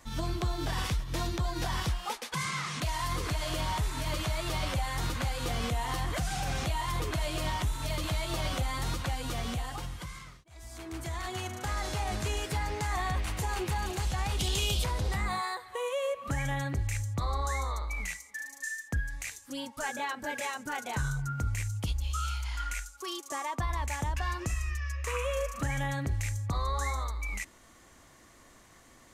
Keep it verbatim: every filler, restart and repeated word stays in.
Padam padam padam. Can you hear that? We bada bada bada bum. We padam.